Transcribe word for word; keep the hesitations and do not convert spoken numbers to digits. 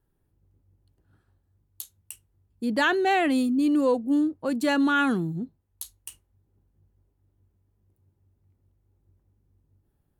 Ìdá mẹ́rin nínú ogún ó jẹ́ márùn-ún.